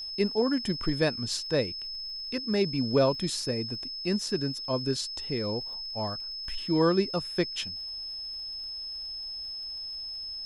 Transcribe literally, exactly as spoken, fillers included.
In order to prevent mistake, it may be well to say that the incidents of this tale are purely a fiction.